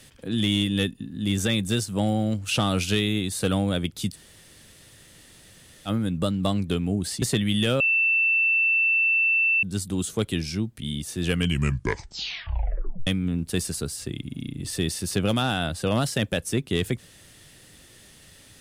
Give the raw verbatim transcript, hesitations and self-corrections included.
les, les, les indices vont changer selon avec qui. Quand même une bonne banque de mots aussi. Celui-là, dix douze fois que je joue, puis c'est jamais les mêmes parties. Même, tu sais, c'est ça. C'est, c'est, c'est, c'est, vraiment, c'est vraiment sympathique. Et effectivement,